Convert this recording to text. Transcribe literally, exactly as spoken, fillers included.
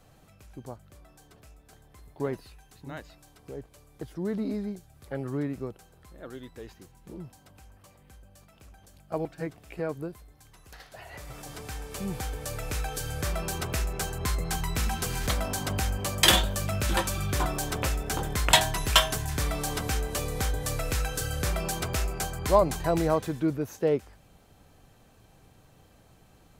Super. Great. It's, it's nice. Great. It's really easy and really good. Yeah, really tasty. Mm. I will take care of this. mm. Ron, tell me how to do the steak.